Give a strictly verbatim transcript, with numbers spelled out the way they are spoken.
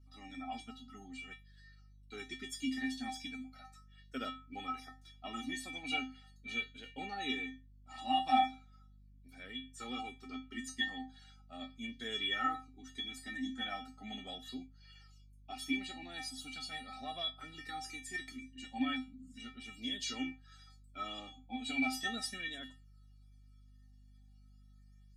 na Alžbetu druhú, že to je typický kresťanský demokrat, teda monarcha. Ale v zmysle tomu, že, že, že ona je hlava, hej, celého teda britského uh, impéria, už keď dneska nie impéria, ale Commonwealthu, a s tým, že ona je súčasne hlava anglikánskej cirkvi, že ona je, že, že v niečom, uh, že ona stelesňuje nejakú